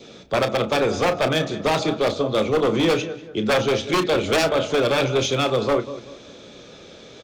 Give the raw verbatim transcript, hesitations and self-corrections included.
para tratar exatamente da situação das rodovias e das restritas verbas federais destinadas ao